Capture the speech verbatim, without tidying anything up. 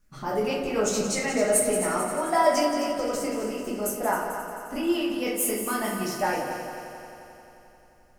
ಹದಗೆಟ್ಟಿರೋ ಶಿಕ್ಷಣ ವ್ಯವಸ್ಥೆನ ಮುಲಾಜಿಲ್ಲದೆ ತೋರಿಸಿರೋ ರೀತಿಗೋಸ್ಕರ three idiots cinema ನಂಗೆ ಇಷ್ಟ ಆಯ್ತು.